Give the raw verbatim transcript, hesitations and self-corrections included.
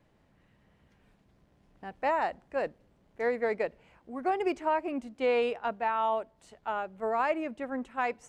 Not bad. Good. Very, very good. We're going to be talking today about a variety of different types